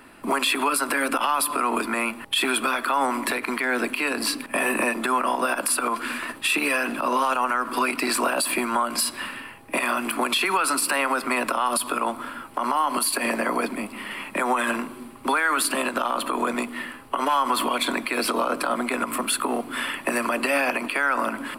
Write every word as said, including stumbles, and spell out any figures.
When she wasn't there at the hospital with me, she was back home taking care of the kids and, and doing all that. So she had a lot on her plate these last few months. And when she wasn't staying with me at the hospital, my mom was staying there with me. And when Blair was staying at the hospital with me, my mom was watching the kids a lot of the time and getting them from school. And then my dad and Carolyn